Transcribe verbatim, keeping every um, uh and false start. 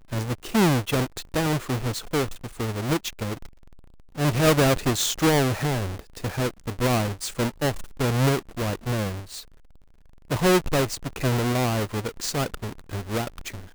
as the king jumped down from his horse before the lich gate and held out his strong hand to help the brides from off their milk-white mows. The whole place became alive with excitement and rapture.